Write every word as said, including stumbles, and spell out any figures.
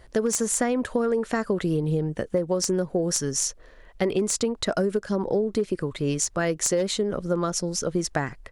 There was the same toiling faculty in him that there was in the horses, an instinct to overcome all difficulties by exertion of the muscles of his back.